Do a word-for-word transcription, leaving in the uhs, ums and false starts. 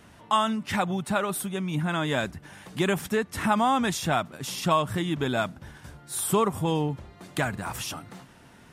آن کبوتر و سوی میهن آید، گرفته تمام شب شاخه‌ای به لب، سرخ و گرد افشان.